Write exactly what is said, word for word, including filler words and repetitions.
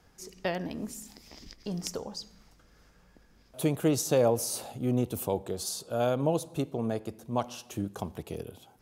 Earnings in stores. To increase sales, you need to focus. Uh, most people make it much too complicated.